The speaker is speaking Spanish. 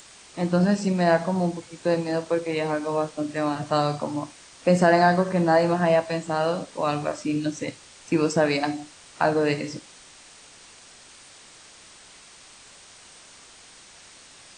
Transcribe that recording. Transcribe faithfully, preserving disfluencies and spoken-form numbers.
Entonces sí me da como un poquito de miedo porque ya es algo bastante avanzado, como pensar en algo que nadie más haya pensado o algo así, no sé si vos sabías algo de eso.